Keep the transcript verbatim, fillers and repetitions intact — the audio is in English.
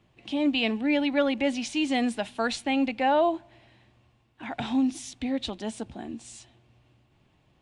It can be in really, really busy seasons, the first thing to go, our own spiritual disciplines.